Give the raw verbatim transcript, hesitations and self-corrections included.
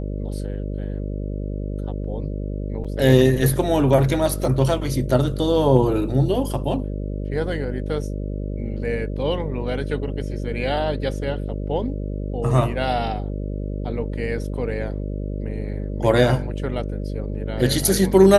no sé, eh, Japón. Me gustaría Eh, es como el lugar que más te antoja visitar de todo el mundo, Japón. Fíjate que ahorita es- de todos los lugares yo creo que sí sería ya sea Japón o ir Ajá, a, a lo que es Corea. Me, me llama Corea. mucho la atención ir a, El a chiste sí es por algún... una